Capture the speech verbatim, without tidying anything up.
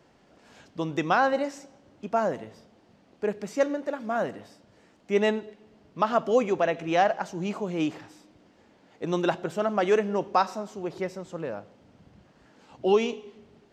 donde madres y padres, pero especialmente las madres, tienen más apoyo para criar a sus hijos e hijas, en donde las personas mayores no pasan su vejez en soledad. Hoy